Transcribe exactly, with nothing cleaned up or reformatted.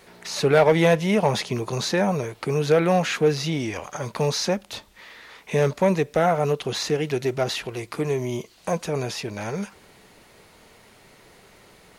Cela revient à dire, en ce qui nous concerne, que nous allons choisir un concept et un point de départ à notre série de débats sur l'économie internationale.